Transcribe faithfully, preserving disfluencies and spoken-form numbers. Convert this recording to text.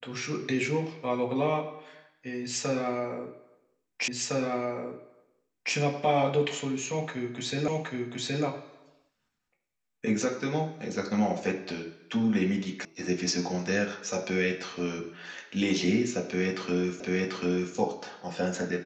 toujours des jours. Alors là, et ça, et ça, tu n'as pas d'autre solution que, que celle-là, que, que celle-là. Exactement, exactement. En fait, euh, tous les médicaments, les effets secondaires, ça peut être euh, léger, ça peut être, euh, peut être euh, fort. Enfin, ça dépend.